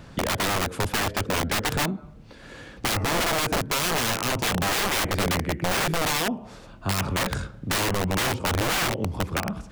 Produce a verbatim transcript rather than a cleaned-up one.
je uiteindelijk van vijftig naar dertig gaan. Maar hoe het een paar aantal belangrijke zijn, denk ik, in ieder geval Haagweg, daar hebben we ons al heel veel om gevraagd.